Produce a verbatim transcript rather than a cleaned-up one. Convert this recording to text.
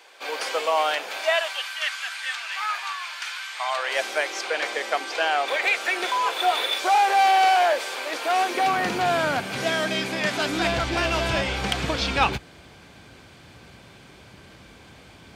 towards the line. R E F X Spinnaker comes down. We're hitting the bottom! British! It can't go in there! There it is, it's a second penalty! Pushing up.